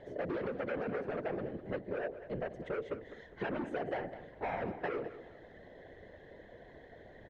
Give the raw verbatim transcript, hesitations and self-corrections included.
So the end of the day, there's no government help you out in that situation. Having said that, um, I mean,